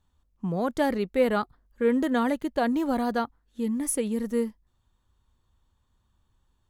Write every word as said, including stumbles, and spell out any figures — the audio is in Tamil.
மோட்டார் ரிப்பேராம், ரெண்டு நாளைக்கு தண்ணி வராதாம், என்ன செய்யறது?